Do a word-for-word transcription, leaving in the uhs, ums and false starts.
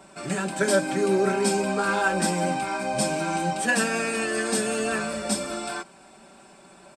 Mentre più rimane di te.